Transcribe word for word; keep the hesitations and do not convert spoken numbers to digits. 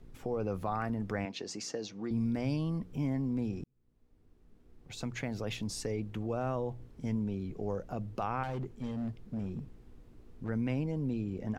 for the vine and branches. He says, remain in me. Or some translations say, dwell in me, or abide in me. Remain in me, and